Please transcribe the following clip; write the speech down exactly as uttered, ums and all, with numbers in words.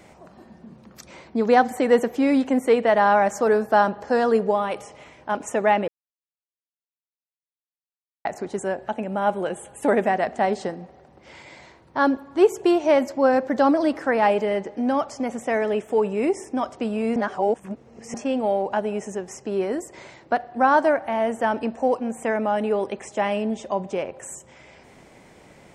You'll be able to see there's a few you can see that are a sort of um, pearly white um, ceramic, which is, a, I think, a marvellous story of adaptation. Um, these spearheads were predominantly created not necessarily for use, not to be used in a whole setting or other uses of spears, but rather as um, important ceremonial exchange objects.